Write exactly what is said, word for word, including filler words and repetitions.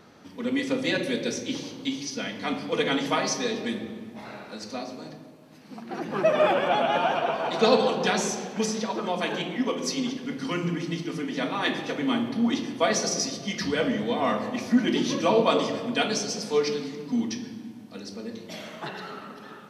Oder mir verwehrt wird, dass ich ich sein kann oder gar nicht weiß, wer ich bin. Alles klar soweit? Ich glaube, und das muss sich auch immer auf ein Gegenüber beziehen. Ich begründe mich nicht nur für mich allein. Ich habe immer ein Du. Ich weiß, dass es sich eat whoever you are. Ich fühle dich, ich glaube an dich. Und dann ist es vollständig gut. Alles Paletti.